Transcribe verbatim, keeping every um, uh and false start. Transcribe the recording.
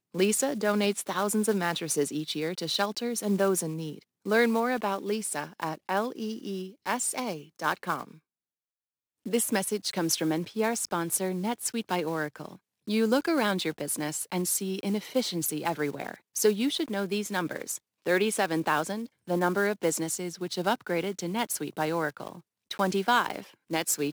Leesa donates thousands of mattresses each year to shelters and those in need. Learn more about Leesa at leesa dot com. This message comes from N P R sponsor NetSuite by Oracle. You look around your business and see inefficiency everywhere, so you should know these numbers. thirty-seven thousand, the number of businesses which have upgraded to NetSuite by Oracle. twenty-five, NetSuite